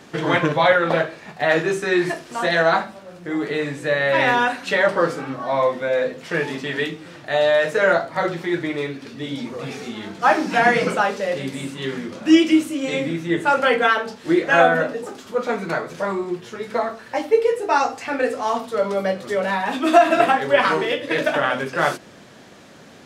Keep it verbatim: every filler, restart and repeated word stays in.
went viral there. Uh, this is Sarah, who is uh, chairperson of uh, Trinity T V. Uh, Sarah, how do you feel being in the D C U? I'm very excited. The D C U. The D C U. The D C U. Sounds very grand. We no, are. What, what time is it now? It's about three o'clock. I think it's about ten minutes after when we were meant to be on air, but like, we're happy. It's grand. It's grand.